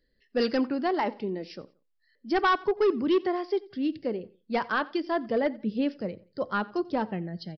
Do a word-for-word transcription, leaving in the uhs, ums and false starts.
Welcome to the life trainer show. जब आपको कोई बुरी तरह से ट्रीट करे या आपके साथ गलत बिहेव करे तो आपको क्या करना चाहिए?